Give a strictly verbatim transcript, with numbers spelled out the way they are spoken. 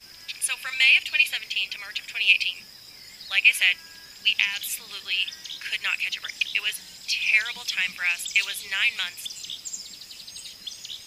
So from May of twenty seventeen to March of twenty eighteen, like I said, we absolutely could not catch a break. It was a terrible time for us. It was nine months